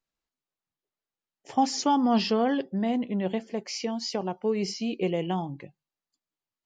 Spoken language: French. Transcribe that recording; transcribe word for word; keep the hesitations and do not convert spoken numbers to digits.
François Monjolle mène une réflexion sur la poésie et les langues.